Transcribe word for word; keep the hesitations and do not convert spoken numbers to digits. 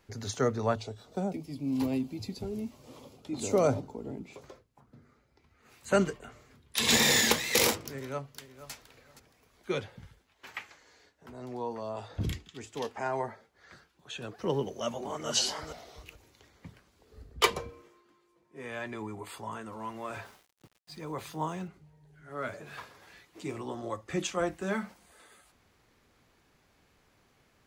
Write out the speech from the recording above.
To disturb the electric. Go ahead. I think these might be too tiny. These Let's are try. A quarter inch. Send it. There you go. There you go. Good. And then we'll uh, restore power. Should I put a little level on this? Yeah, I knew we were flying the wrong way. See how we're flying? All right. Give it a little more pitch right there.